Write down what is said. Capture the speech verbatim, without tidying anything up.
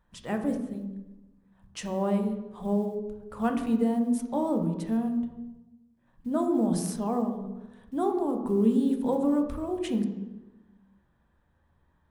changed everything. Joy, hope, confidence all returned. No more sorrow, no more grief over approaching